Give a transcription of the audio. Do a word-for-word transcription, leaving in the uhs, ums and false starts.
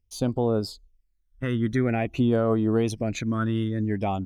Simple as, hey, you do an I P O, you raise a bunch of money, and you're done.